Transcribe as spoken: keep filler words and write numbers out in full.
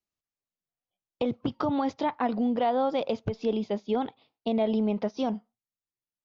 El pico muestra algún grado de especialización en alimentación.